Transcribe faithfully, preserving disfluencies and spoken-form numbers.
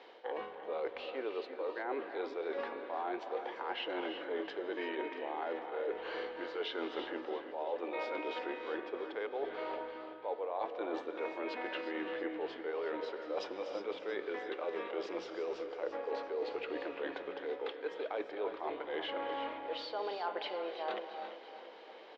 The key to this program is that it combines the passion and creativity and drive that musicians and people involved in this industry bring to the table. But what often is the difference between people's failure and success in this industry is the other business skills and technical skills which we can bring to the table. It's the ideal combination. There's so many opportunities out there.